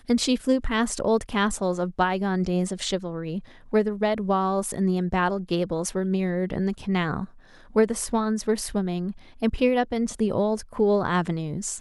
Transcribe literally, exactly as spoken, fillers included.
and she flew past old castles of bygone days of chivalry, where the red walls and the embattled gables were mirrored in the canal, where the swans were swimming, and peered up into the old cool avenues.